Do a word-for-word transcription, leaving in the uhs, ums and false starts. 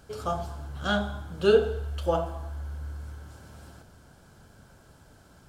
un, deux, trois.